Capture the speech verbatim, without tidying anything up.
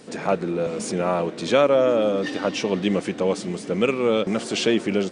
اتحاد الصناعة والتجارة، اتحاد الشغل ديما في تواصل مستمر، نفس الشيء في لجنة